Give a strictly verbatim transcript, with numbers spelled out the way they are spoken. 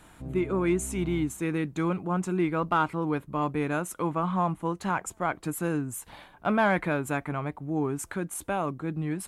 The O E C D say they don't want a legal battle with Barbados over harmful tax practices. America's economic woes could spell good news